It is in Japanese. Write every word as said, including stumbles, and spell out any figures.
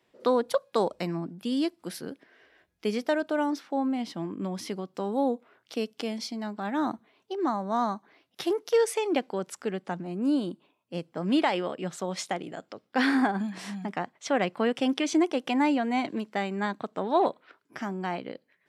とちょっとあの ディーエックス デジタルトランスフォーメーションのお仕事を経験しながら、今は研究戦略を作るためにえっと、未来を予想したりだとか、うんうん、なんか将来こういう研究しなきゃいけないよねみたいなことを考える